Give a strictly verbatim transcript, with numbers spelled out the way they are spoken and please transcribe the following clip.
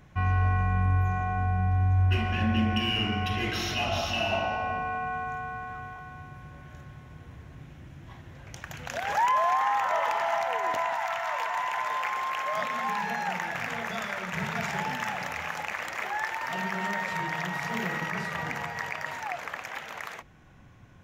Impending doom takes us all.